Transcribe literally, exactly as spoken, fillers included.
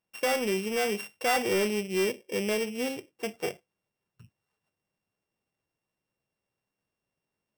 forment les humoristes Cal et Olivier et Melville Poupeau.